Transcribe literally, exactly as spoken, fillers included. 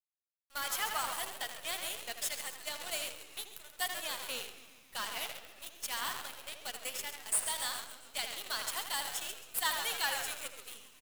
माझ्या वाहन तज्ञाने लक्ष घातल्यामुळे मी कृतज्ञ आहे, कारण मी चार महिने परदेशात असताना त्यांनी माझ्या कारची चांगली काळजी घेतली.